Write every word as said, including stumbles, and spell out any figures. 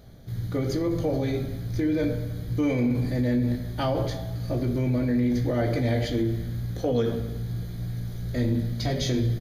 go through a pulley, through the boom, and then out of the boom underneath where I can actually pull it and tension